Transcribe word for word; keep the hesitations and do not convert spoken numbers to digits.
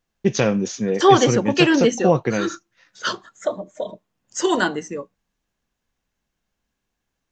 けちゃうんですね。え、そうですよ、こそれめちゃくちゃけるんですよ。怖くないですか？そうそうそう。そうなんですよ。